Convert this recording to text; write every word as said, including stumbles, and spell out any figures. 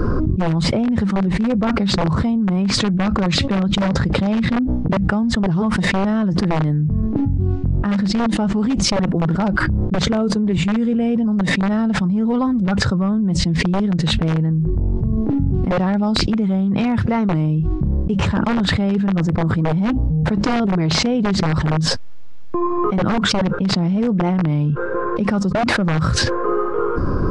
Die als enige van de vier bakkers nog geen meesterbakkersspeltje had gekregen, de kans om de halve finale te winnen. Aangezien favoriet Sennep ontbrak, besloten de juryleden om de finale van Heel Holland Bakt gewoon met z'n vieren te spelen. En daar was iedereen erg blij mee. Ik ga alles geven wat ik nog in me heb, vertelde Mercedes lachend. En ook Sennep is er heel blij mee. Ik had het niet verwacht.